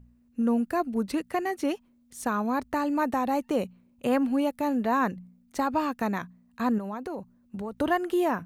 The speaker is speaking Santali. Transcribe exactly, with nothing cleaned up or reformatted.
ᱱᱚᱝᱠᱟ ᱵᱩᱡᱷᱟᱹᱜ ᱠᱟᱱᱟ ᱡᱮ ᱥᱟᱶᱟᱨ ᱛᱟᱞᱢᱟ ᱫᱟᱨᱟᱭᱛᱮ ᱮᱢ ᱦᱩᱭ ᱟᱠᱟᱱ ᱨᱟᱱ ᱪᱟᱵᱟ ᱟᱠᱟᱱᱟ ᱟᱨ ᱱᱚᱶᱟ ᱫᱚ ᱵᱚᱛᱚᱨᱟᱱ ᱜᱮᱭᱟ ᱾